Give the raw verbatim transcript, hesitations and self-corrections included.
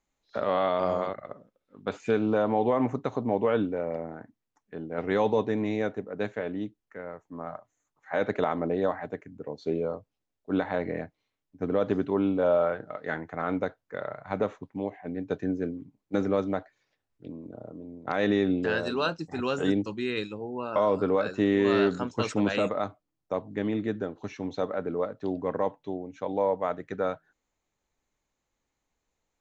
اه. آه، بس الموضوع المفروض تاخد موضوع ال- ال- الرياضة دي إن هي تبقى دافع ليك آه، في ما- في حياتك العملية وحياتك الدراسية، كل حاجة يعني. أنت دلوقتي بتقول آه، يعني كان عندك آه، هدف وطموح إن أنت تنزل، تنزل وزنك من آه، من عالي انا ل دلوقتي في الوزن واحد وتسعين. الطبيعي اللي هو اه دلوقتي اللي هو بتخش خمسة وسبعين. مسابقة. طب جميل جدا، بتخش مسابقة دلوقتي وجربت، وإن شاء الله بعد كده